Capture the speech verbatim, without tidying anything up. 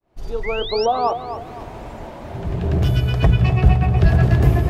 Feels where it belongs.